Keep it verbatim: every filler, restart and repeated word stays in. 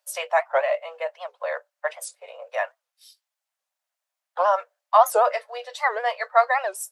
state that credit and get the employer participating again. Um, also, if we determine that your program is